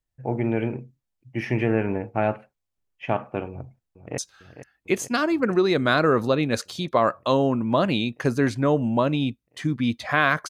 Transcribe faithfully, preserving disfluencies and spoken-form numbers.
O günlerin düşüncelerini, hayat şartlarını. It's not even really a matter of letting us keep our own money because there's no money to be taxed.